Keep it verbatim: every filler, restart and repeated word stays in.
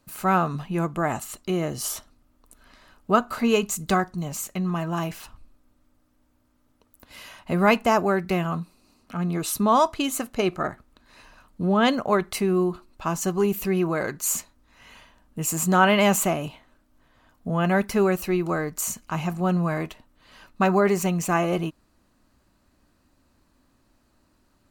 from your breath is, what creates darkness in my life? And write that word down on your small piece of paper. One or two, possibly three words. This is not an essay. One or two or three words. I have one word. My word is anxiety.